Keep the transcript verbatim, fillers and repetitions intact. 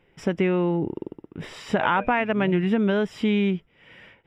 Så det er jo, så arbejder man jo ligesom med at sige,